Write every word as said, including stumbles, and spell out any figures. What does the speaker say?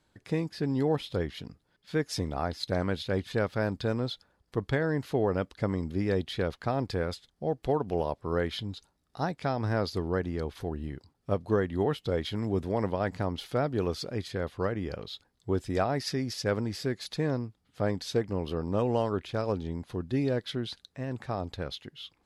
Kinks in your station, fixing ice-damaged H F antennas, preparing for an upcoming V H F contest, or portable operations, I COM has the radio for you. Upgrade your station with one of I COM's fabulous H F radios. With the I C seventy-six ten, faint signals are no longer challenging for D Xers and contesters.